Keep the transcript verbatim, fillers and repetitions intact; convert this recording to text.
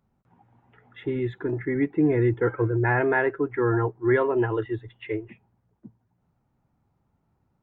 She is contributing editor of the mathematical journal Real Analysis Exchange.